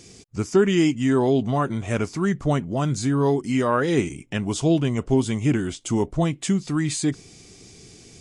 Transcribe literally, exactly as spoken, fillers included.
The thirty-eight-year-old Martin had a three point one oh E R A and was holding opposing hitters to a point two three six.